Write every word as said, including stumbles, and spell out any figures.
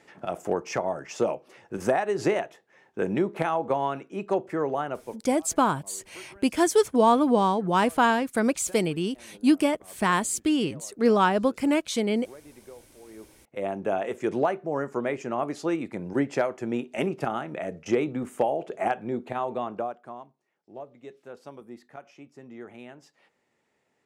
uh, for charge. So that is it. The new Calgon EcoPure lineup of dead spots. Because with wall-to-wall Wi-Fi from Xfinity, you get fast speeds, reliable connection in ready to go for you. And uh, if you'd like more information, obviously, you can reach out to me anytime at j dufault at new calgon dot com. Love to get uh, some of these cut sheets into your hands.